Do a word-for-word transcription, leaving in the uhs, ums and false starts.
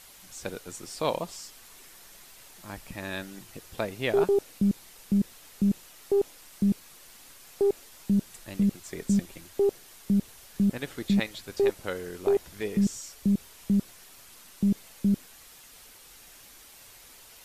set it as the source, I can hit play here, and you can see it syncing. And if we change the tempo like this,